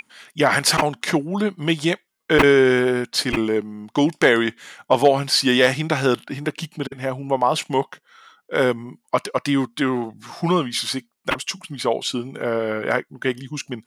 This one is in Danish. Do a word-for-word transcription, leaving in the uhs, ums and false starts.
Ja, han tager en kjole med hjem øh, til øh, Goldberry, og hvor han siger, ja, hende der, havde, hende, der gik med den her, hun var meget smuk. Øhm, og, det, og det er jo, det er jo hundredvis, hvis ikke nærmest tusindvis af år siden. Øh, jeg, nu kan jeg ikke lige huske min